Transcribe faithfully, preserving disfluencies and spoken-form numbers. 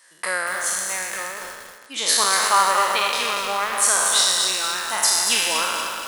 Girls, Marigold, you just want our father to think you are more intelligent than we are. That's what you want.